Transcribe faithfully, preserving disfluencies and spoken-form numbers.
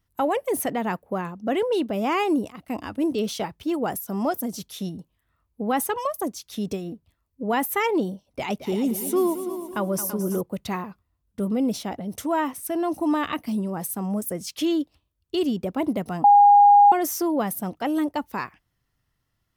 A wannan sadara kuwa bari mu yi bayani akan abin da ya shafi wasan motsa jiki. Wasan motsa jiki dai wasa ne da ake yin su a wasu lokuta domin nishaɗantuwa, sannan kuma akan yi wasan motsa jiki iri daban-daban kamar su wasan ƙwallon ƙafa.